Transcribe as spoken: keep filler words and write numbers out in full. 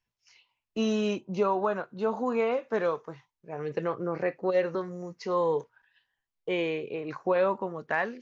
Y yo, bueno, yo jugué, pero pues realmente no, no recuerdo mucho eh, el juego como tal.